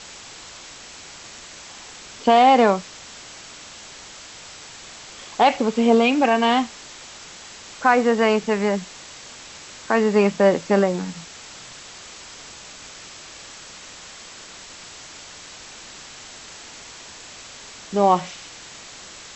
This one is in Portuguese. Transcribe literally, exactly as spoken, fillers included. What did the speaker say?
Sério? É porque você relembra, né? Quais desenhos você vê? Quais desenhos você, você lembra? Nossa.